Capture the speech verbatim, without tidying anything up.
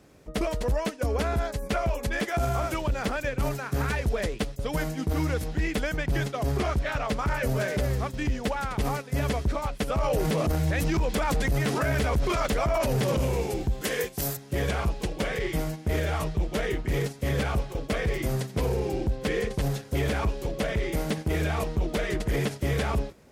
Bumper on your ass? No, nigga. I'm doing a hundred on the highway. So if you do the speed limit, get the fuck out of my way. I'm D U I, hardly ever caught sober. And you about to get ran the fuck over. Move, bitch, get out the way. Get out the way, bitch, get out the way. Move, bitch, get out the way. Get out the way, bitch, get out.